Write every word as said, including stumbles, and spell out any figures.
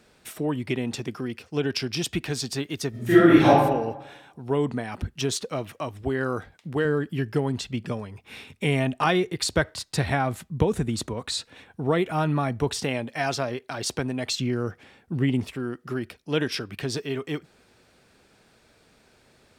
before you get into the Greek literature, just because it's a, it's a very helpful roadmap just of, of where, where you're going to be going. And I expect to have both of these books right on my book stand as I, I spend the next year reading through Greek literature, because it, it